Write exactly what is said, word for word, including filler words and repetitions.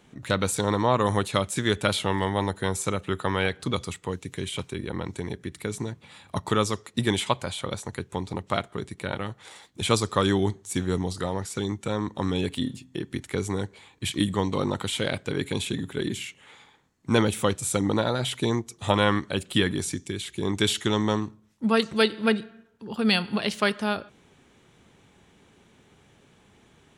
kell beszélni, hanem arról, hogyha a civil társadalomban vannak olyan szereplők, amelyek tudatos politikai stratégia mentén építkeznek, akkor azok igenis hatással lesznek egy ponton a pártpolitikára, és azok a jó civil mozgalmak szerintem, amelyek így építkeznek, és így gondolnak a saját tevékenységükre is. Nem egyfajta szembenállásként, hanem egy kiegészítésként, és különben... Vagy, vagy, vagy hogy mondjam, egyfajta...